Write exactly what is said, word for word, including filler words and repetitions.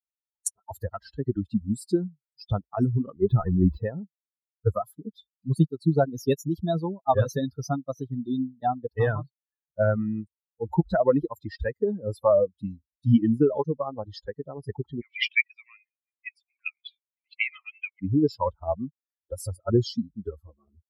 auf der Radstrecke durch die Wüste stand alle hundert Meter ein Militär, bewaffnet. Muss ich dazu sagen, ist jetzt nicht mehr so, aber ja. ist ja interessant, was sich in den Jahren getan ja. hat. Ähm, und guckte aber nicht auf die Strecke, das war die, die Inselautobahn, war die Strecke damals, er guckte nicht auf die Strecke, sondern ins Umland. Ich nehme an, da wo die hingeschaut haben, dass das alles Schiitendörfer waren.